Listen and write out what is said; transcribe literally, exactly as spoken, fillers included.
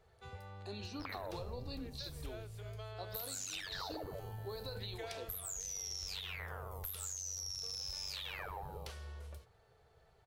Amzun waluḍin nteddu, aḍarig yekksen, wayeḍ ad yewḥel.